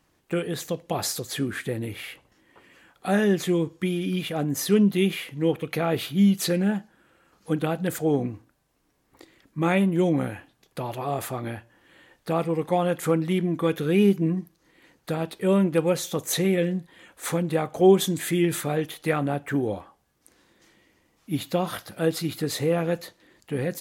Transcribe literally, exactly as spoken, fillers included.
da ist der Pastor zuständig. Also bin ich an Sonntag nach der Kirche hinzene und da hat eine Frage. Mein Junge, da der anfange, da oder gar nicht von lieben Gott reden, da hat irgendwas erzählen von der großen Vielfalt der Natur. Ich dachte, als ich das hört, du hättest